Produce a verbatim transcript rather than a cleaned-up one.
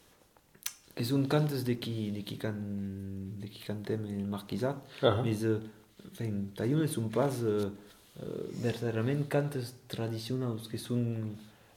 che sunt cantas de chi de chi can de chi cantem in marquisat, uh-huh. mes fen taiune sun pas uh, verdaderament cantas tradicionals che sun